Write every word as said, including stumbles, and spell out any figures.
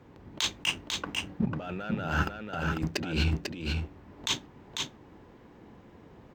Banana, banana, tree, tree.